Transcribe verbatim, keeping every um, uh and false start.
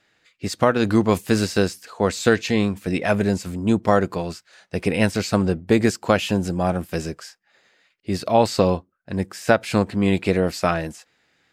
He's part of the group of physicists who are searching for the evidence of new particles that can answer some of the biggest questions in modern physics. He's also an exceptional communicator of science.